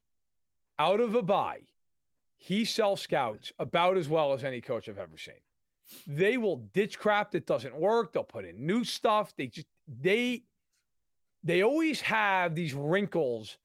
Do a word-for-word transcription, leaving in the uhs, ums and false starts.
out of a bye, he self-scouts about as well as any coach I've ever seen. They will ditch crap that doesn't work. They'll put in new stuff. They just, they, they always have these wrinkles